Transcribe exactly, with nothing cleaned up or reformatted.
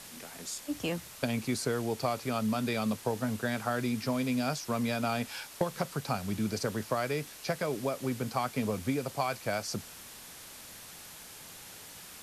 guys. Thank you. Thank you, sir. We'll talk to you on Monday on the program. Grant Hardy joining us, Ramya and I, for Cut for Time. We do this every Friday. Check out what we've been talking about via the podcast.